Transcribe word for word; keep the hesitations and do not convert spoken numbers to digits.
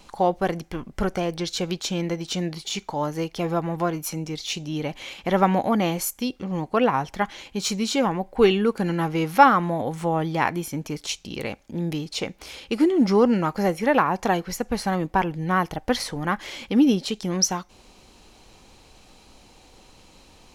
coopera di proteggerci a vicenda dicendoci cose che avevamo voglia di sentirci dire. Eravamo onesti l'uno con l'altra e ci dicevamo quello che non avevamo voglia di sentirci dire invece. E quindi un giorno una cosa tira l'altra e questa persona mi parla di un'altra persona e mi dice che non sa